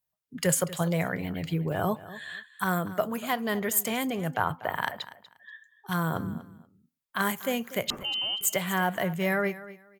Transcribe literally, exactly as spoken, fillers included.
disciplinarian, if you will. Um, but we had an understanding about that. Um, I think that she needs to have a very